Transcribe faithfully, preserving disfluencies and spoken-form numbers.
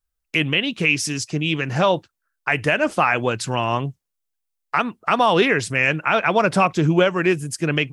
in many cases can even help identify what's wrong, I'm I'm all ears, man. I, I want to talk to whoever it is that's going to make